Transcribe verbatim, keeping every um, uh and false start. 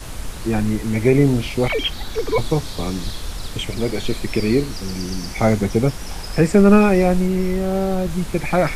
يعني مجالي مش وحش خالص، يعني مش محتاج اشفت كارير حاجه زي كده، بحيث ان انا يعني آه، دي كانت حاجه